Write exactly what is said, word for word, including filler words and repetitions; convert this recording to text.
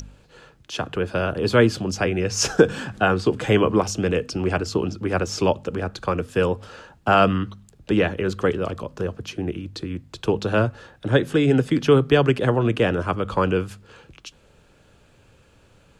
chat with her. It was very spontaneous, um, sort of came up last minute, and we had a sort of we had a slot that we had to kind of fill. Um, but yeah, it was great that I got the opportunity to to talk to her, and hopefully in the future we'll be able to get her on again and have a kind of